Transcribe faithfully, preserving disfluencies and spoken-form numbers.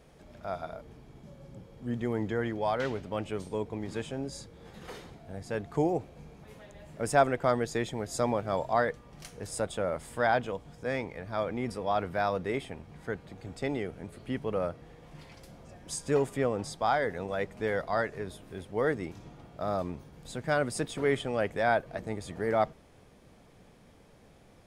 uh, redoing Dirty Water with a bunch of local musicians. And I said, cool. I was having a conversation with someone how art is such a fragile thing and how it needs a lot of validation for it to continue and for people to still feel inspired and like their art is, is worthy. Um, so kind of a situation like that, I think is a great opportunity.